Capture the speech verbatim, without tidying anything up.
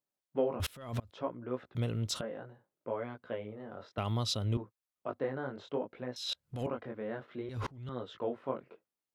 Hvor der før var tom luft mellem træerne, bøjer grene og stammer sig nu og danner en stor plads, hvor der kan være flere hundrede skovfolk.